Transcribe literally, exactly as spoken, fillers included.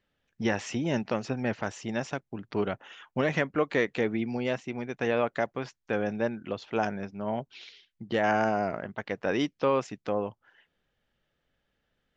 Y así, entonces me fascina esa cultura. Un ejemplo que, que vi muy así, muy detallado acá, pues te venden los flanes, ¿no? Ya empaquetaditos y todo.